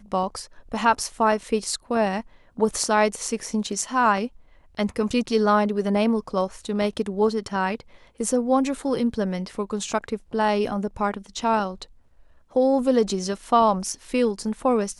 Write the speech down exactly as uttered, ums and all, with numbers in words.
box, perhaps five feet square, with sides six inches high, and completely lined with enamel cloth to make it watertight, is a wonderful implement for constructive play on the part of the child. Whole villages of farms, fields, and forests